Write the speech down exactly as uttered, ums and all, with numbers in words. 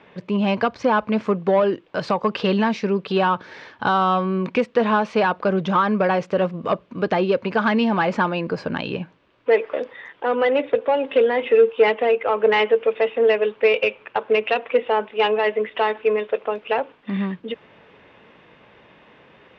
करती हैं? कब से आपने फुटबॉल अ, सॉकर खेलना शुरू किया? अम, किस तरह से आपका रुझान बढ़ा इस तरफ? अब बताइए, अपनी कहानी हमारे सामईन को सुनाइए। बिल्कुल। अ, मैंने फुटबॉल खेलना शुरू किया था एक ऑर्गेनाइजर प्रोफेशनल लेवल पे, एक अपने क्लब के साथ, young rising star female football club, जो